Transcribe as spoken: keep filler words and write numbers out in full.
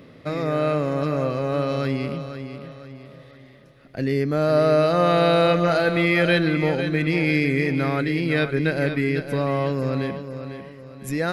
الإمام أمير المؤمنين علي بن أبي طالب.